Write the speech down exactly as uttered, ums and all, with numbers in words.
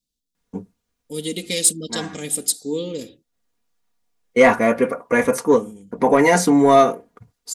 Oh, jadi kayak semacam Nah, private school ya? ya kayak pri- private school. Hmm. Pokoknya semua